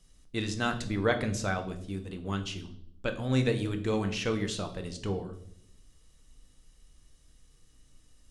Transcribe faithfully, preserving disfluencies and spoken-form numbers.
It is not to be reconciled with you that he wants you, but only that you would go and show yourself at his door.